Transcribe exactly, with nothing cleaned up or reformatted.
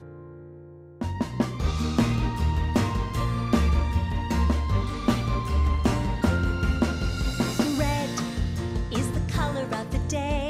Red is the color of the day.